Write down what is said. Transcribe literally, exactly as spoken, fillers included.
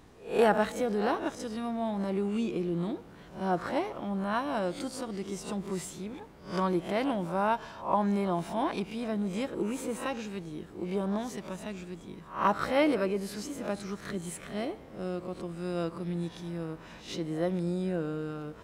Et à partir de là, à partir du moment où on a le oui et le non, après, on a euh, toutes sortes de questions possibles dans lesquelles on va emmener l'enfant et puis il va nous dire « oui, c'est ça que je veux dire » ou bien « non, c'est pas ça que je veux dire ». Après, les baguettes de saucisses, c'est pas toujours très discret euh, quand on veut euh, communiquer euh, chez des amis, euh,